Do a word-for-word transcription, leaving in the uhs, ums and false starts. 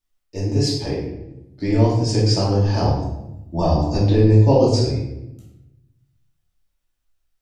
In this paper, the authors examine health, wealth and inequality.